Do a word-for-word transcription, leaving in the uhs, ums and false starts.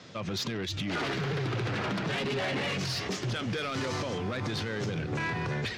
Office nearest you. ninety-nine X. I'm dead on your phone right this very minute.